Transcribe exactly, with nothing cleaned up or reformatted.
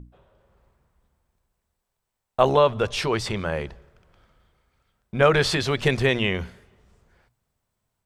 I love the choice he made. Notice as we continue,